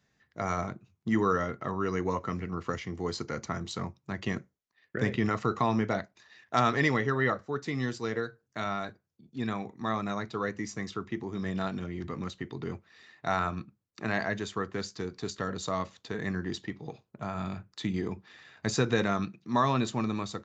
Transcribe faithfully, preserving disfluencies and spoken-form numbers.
uh, you were a, a really welcomed and refreshing voice at that time. So I can't Great. thank you enough for calling me back. Um, anyway, here we are, fourteen years later. Uh, you know, Marlon, I like to write these things for people who may not know you, but most people do. Um, and I, I just wrote this to, to start us off, to introduce people uh, to you. I said that um, Marlon is one of the most